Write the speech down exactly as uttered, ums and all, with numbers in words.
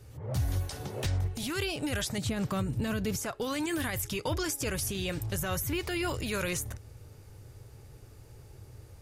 Юрій Мірошниченко народився у Ленінградській області Росії. За освітою – юрист.